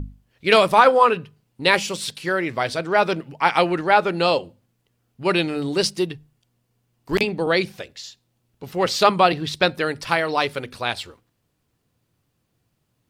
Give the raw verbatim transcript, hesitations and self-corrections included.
You know, if I wanted national security advice, I'd rather I, I would rather know what an enlisted Green Beret thinks before somebody who spent their entire life in a classroom.